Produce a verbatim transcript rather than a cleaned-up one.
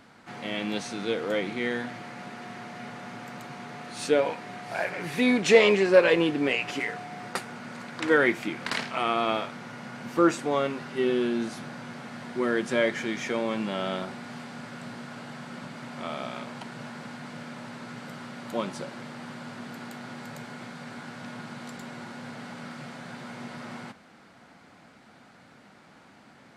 And this is it right here. So I have a few changes that I need to make here. Very few. Uh, first one is where it's actually showing the uh, one second.